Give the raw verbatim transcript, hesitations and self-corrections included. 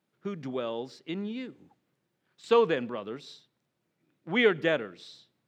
who dwells in you. So then, brothers, we are debtors